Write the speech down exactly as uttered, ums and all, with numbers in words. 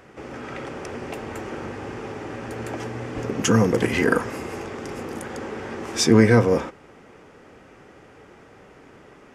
Andromeda here. See, we have a